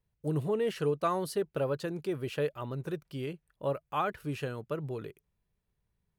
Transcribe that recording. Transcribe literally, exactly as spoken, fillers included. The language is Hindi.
उन्होंने श्रोताओं से प्रवचन के विषय आमंत्रित किए और आठ विषयों पर बोले।